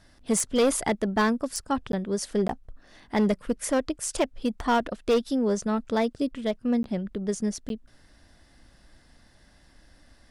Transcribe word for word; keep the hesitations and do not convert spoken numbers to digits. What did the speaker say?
His place at the Bank of Scotland was filled up, and the quixotic step he thought of taking was not likely to recommend him to business people.